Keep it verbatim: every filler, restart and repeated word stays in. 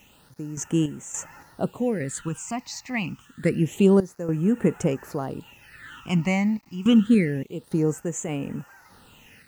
these geese, a chorus with such strength that you feel as though you could take flight. And then, even here, it feels the same.